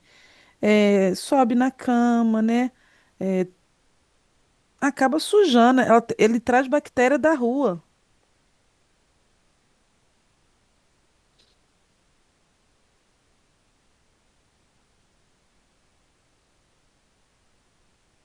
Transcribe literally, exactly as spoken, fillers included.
É, sobe na cama, né? É, acaba sujando. Ela- ele traz bactéria da rua.